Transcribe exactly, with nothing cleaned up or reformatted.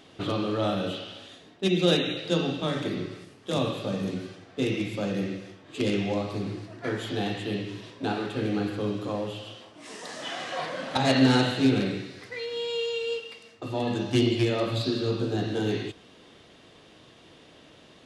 on the rise. Things like double parking, dog fighting, baby fighting, jaywalking, purse snatching, not returning my phone calls. I had an odd feeling of all the dingy offices open that night.